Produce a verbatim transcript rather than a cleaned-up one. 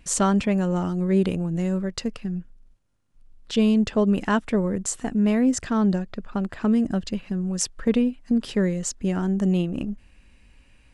sauntering along reading when they overtook him. Jane told me afterwards that Mary's conduct upon coming up to him was pretty and curious beyond the naming.